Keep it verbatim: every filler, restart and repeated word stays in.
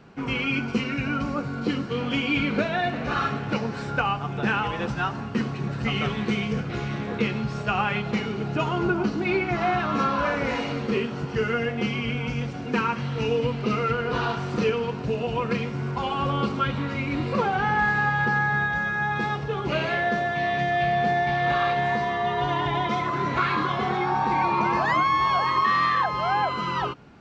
Need you to believe it. Don't stop now. Give me this now. You can feel me inside you. Don't lose me on the way. This journey's not over. Still pouring all of my dreams swept away.